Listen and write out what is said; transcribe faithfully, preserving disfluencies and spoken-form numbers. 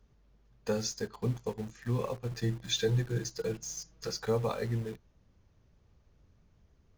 Das ist der Grund, warum Fluorapatit beständiger ist als das körpereigene